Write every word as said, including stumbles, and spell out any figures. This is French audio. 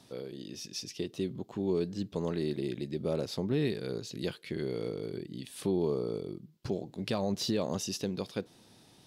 Heu, il c'est c'est ce qui a été beaucoup, heu, dit pendant les les les débats à l'Assemblée, heu, c'est-à-dire que, heu, il faut, heu, pour garantir un système de retraite